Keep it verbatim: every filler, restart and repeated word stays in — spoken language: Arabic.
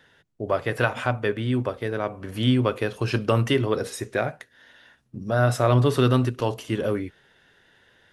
وبعد كده تلعب حبة بي، وبعد كده تلعب بفي، وبعد كده تخش بدانتي اللي هو الأساسي بتاعك. بس على ما توصل لدانتي بتقعد كتير قوي.